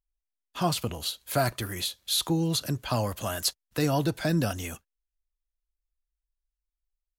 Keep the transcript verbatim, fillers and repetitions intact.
Hospitals, factories, schools, and power plants, they all depend on you.